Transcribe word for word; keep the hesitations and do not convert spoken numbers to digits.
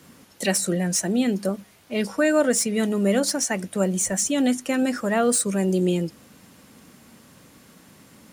Tras su lanzamiento, el juego recibió numerosas actualizaciones que han mejorado su rendimiento.